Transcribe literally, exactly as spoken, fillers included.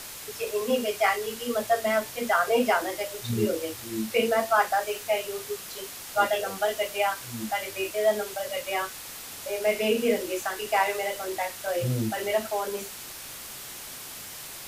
कि इन्नी बेचैनी की मतलब मैं उत्थे जाना ही जाना चाहे कुछ भी हो जाए। फिर मैं तुहाडा देखा यूट्यूब च, तुहाडा नंबर कड्ढिया, तुहाडे बेटे दा नंबर कड्ढिया ते मैं देखदी रहिंदी सां कि किवें मेरा कॉन्टैक्ट होए, पर मेरा फोन नहीं